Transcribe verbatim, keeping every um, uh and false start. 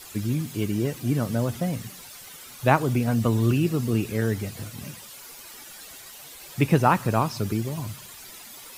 You idiot, you don't know a thing. That would be unbelievably arrogant of me. Because I could also be wrong.